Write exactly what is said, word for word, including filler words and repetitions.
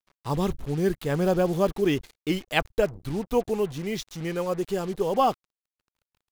আমার ফোনের ক্যামেরা ব্যবহার করে এই অ্যাপটা দ্রুত কোনও জিনিস চিনে নেওয়া দেখে আমি তো অবাক!